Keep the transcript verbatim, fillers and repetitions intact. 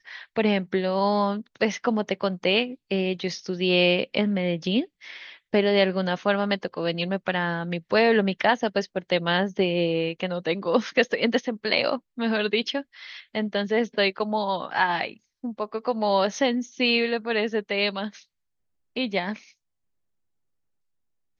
Por ejemplo, pues como te conté, eh, yo estudié en Medellín, pero de alguna forma me tocó venirme para mi pueblo, mi casa, pues por temas de que no tengo, que estoy en desempleo, mejor dicho. Entonces estoy como, ay, un poco como sensible por ese tema. Y ya.